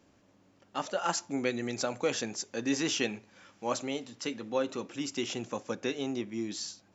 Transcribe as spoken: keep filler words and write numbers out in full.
after asking Benjamin some questions a decision was made to take the boy to a police station for further interviews